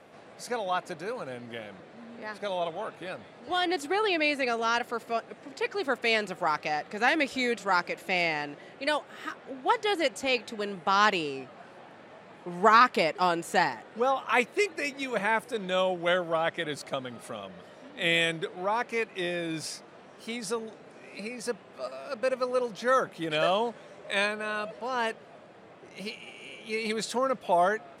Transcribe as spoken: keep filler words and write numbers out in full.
He's got a lot to do in Endgame. Yeah. He's got a lot of work, yeah. Well, and it's really amazing, a lot for, particularly for fans of Rocket, because I'm a huge Rocket fan. You know, how, what does it take to embody Rocket on set? Well, I think that you have to know where Rocket is coming from. And Rocket is, he's a, he's a, a bit of a little jerk, you know? and uh, But he, he was torn apart.